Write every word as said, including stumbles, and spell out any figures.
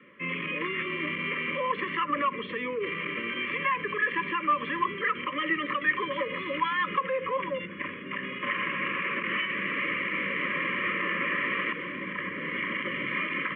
Oo, sasama na ako sa'yo. Sinabi ko na sasama ako sa'yo. Huwag mo lang pangalin ang kamay ko. Oo, ah, kamay ko.